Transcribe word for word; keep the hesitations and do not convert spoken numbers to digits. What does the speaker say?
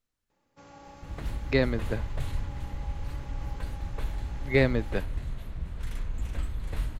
جامد ده، جامد ده.